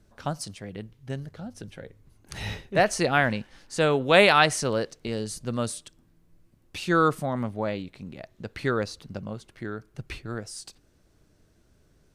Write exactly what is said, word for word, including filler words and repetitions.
concentrated than the concentrate. That's the irony. So whey isolate is the most pure form of whey you can get. The purest, the most pure, the purest.